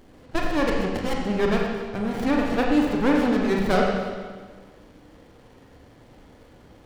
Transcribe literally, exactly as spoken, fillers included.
That's not it, you can't do your best, unless you're the luckiest person of yourself.